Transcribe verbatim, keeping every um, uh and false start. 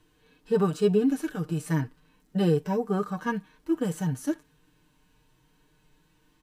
Hiệp hội chế biến và xuất khẩu thủy sản để tháo gỡ khó khăn, thúc đẩy sản xuất